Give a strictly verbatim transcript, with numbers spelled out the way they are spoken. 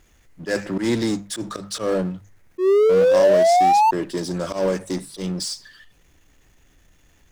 that really took a turn on how I see spiritism and how I see things